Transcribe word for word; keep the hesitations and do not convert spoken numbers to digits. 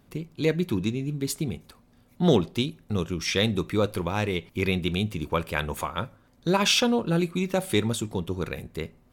le abitudini di investimento. Molti, non riuscendo più a trovare i rendimenti di qualche anno fa, lasciano la liquidità ferma sul conto corrente